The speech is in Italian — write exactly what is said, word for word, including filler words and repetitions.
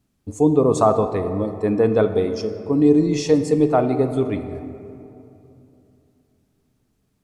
Un fondo rosato tenue, tendente al beige, con iridescenze metalliche azzurrine.